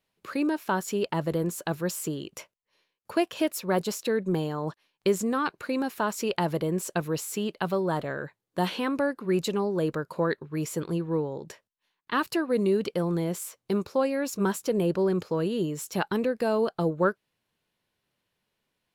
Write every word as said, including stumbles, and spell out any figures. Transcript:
Prima facie evidence of receipt. Quick Hit's registered mail is not prima facie evidence of receipt of a letter, the Hamburg Regional Labor Court recently ruled. After renewed illness, employers must enable employees to undergo a work